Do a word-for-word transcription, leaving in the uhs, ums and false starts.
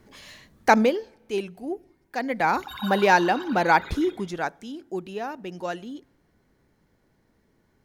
Tamil, Telugu, Kannada, Malayalam, Marathi, Gujarati, Odia, Bengali